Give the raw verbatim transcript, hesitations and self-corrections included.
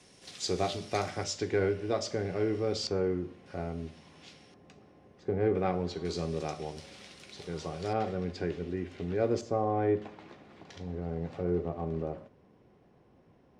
So that that has to go. That's going over. So um, it's going over that one, so it goes under that one. So it goes like that. And then we take the leaf from the other side and going over under.